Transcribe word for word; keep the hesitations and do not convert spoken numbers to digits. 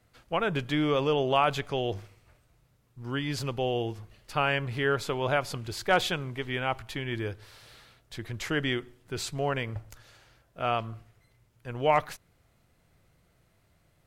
Wanted to do a little logical, reasonable time here, so we'll have some discussion, give you an opportunity to, to contribute this morning, um, and walk